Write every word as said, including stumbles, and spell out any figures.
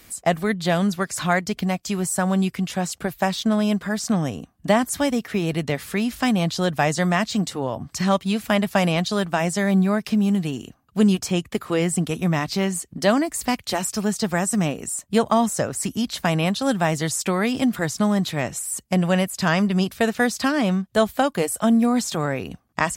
Edward Jones works hard to connect you with someone you can trust professionally and personally. That's why they created their free financial advisor matching tool to help you find a financial advisor in your community. When you take the quiz and get your matches, don't expect just a list of resumes. You'll also see each financial advisor's story and personal interests. And when it's time to meet for the first time, they'll focus on your story. Ask